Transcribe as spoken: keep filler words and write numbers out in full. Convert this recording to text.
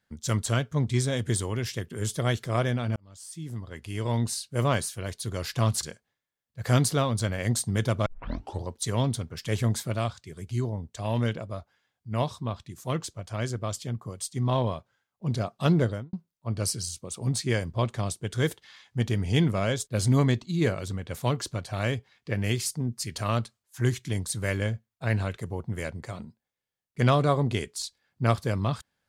Zum Zeitpunkt dieser Episode steckt Österreich gerade in einer massiven Regierungs-, wer weiß, vielleicht sogar Staatskrise. Der Kanzler und seine engsten Mitarbeiter haben Korruptions- und Bestechungsverdacht, die Regierung taumelt, aber noch macht die Volkspartei Sebastian Kurz die Mauer. Unter anderem, und das ist es, was uns hier im Podcast betrifft, mit dem Hinweis, dass nur mit ihr, also mit der Volkspartei, der nächsten, Zitat, Flüchtlingswelle Einhalt geboten werden kann. Genau darum geht's. Nach der Macht